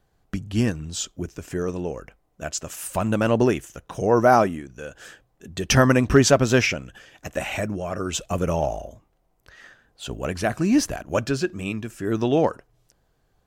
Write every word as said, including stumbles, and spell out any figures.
begins with the fear of the Lord. That's the fundamental belief, the core value, the determining presupposition at the headwaters of it all. So what exactly is that? What does it mean to fear the Lord?